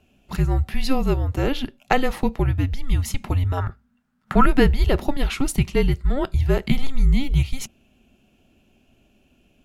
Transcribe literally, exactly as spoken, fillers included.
présente plusieurs avantages, à la fois pour le baby mais aussi pour les mamans. Pour le baby, la première chose c'est que l'allaitement il va éliminer les risques